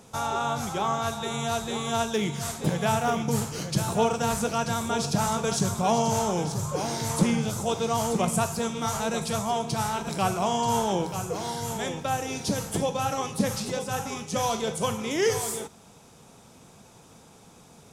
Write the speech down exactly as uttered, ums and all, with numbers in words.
یالی یالی یالی پدرم بود که خورد از قدمش کعبه شکافت، تیغ خود را وسط معرکه ها کرد غلاف. منبری که تو بر آن تکیه زدی جای تو نیست.